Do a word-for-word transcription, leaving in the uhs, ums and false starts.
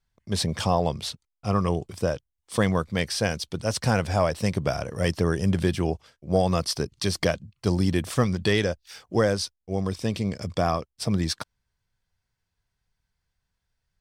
missing columns. I don't know if that framework makes sense, but that's kind of how I think about it, right? There were individual walnuts that just got deleted from the data. Whereas when we're thinking about some of these